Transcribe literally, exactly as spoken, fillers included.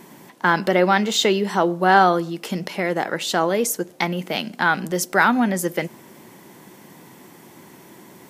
Um, but I wanted to show you how well you can pair that Rochelle lace with anything. Um, this brown one is a vintage.